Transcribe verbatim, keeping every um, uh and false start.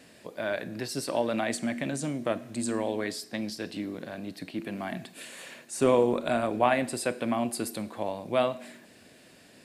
Uh, this is all a nice mechanism, but these are always things that you uh, need to keep in mind. So uh, why intercept a mount system call? Well,